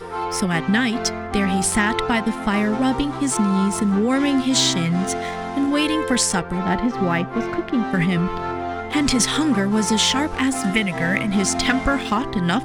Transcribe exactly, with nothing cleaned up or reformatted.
So at night, there he sat by the fire, rubbing his knees and warming his shins, and waiting for supper that his wife was cooking for him. And his hunger was as sharp as vinegar, and his temper hot enough